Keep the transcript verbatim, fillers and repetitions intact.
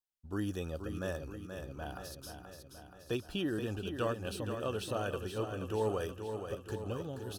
breathing of the men in the masks. They peered into the darkness on the other side of the open doorway, but could no longer